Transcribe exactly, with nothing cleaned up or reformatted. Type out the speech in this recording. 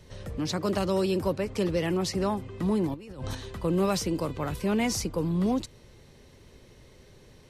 Nos ha contado hoy en COPE que el verano ha sido muy movido, con nuevas incorporaciones y con mucho...